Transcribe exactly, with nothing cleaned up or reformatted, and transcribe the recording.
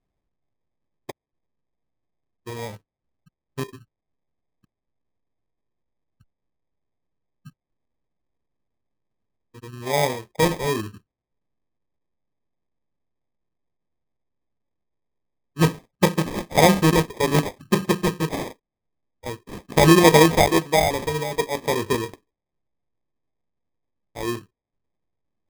واو كول أوي. خلاص يقولك خلينا خلينا ما طولش عليك بقى علشان نقعد أكتر وكده. حبيبي.